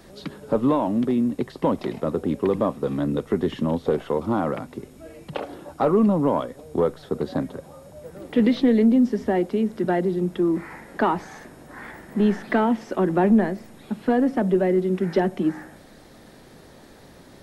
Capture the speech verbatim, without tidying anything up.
have long been exploited by the people above them in the traditional social hierarchy. Aruna Roy works for the centre. Traditional Indian society is divided into castes. These castes or varnas are further subdivided into jatis.